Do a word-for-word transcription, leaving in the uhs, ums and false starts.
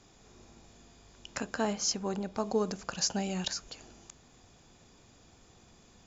какая сегодня погода в красноярске